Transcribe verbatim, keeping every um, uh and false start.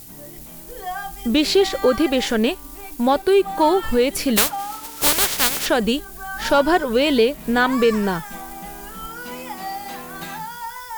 বিশেষ অধিবেশনে মতৈক্য হয়েছিল কোনো সাংসদই সভার ওয়েলে নামবেন না।